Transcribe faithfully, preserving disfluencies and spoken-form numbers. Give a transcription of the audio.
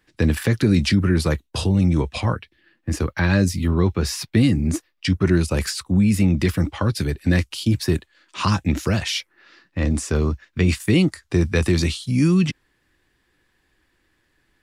then effectively Jupiter is like pulling you apart. And so as Europa spins, Jupiter is like squeezing different parts of it, and that keeps it hot and fresh. And so they think that, that there's a huge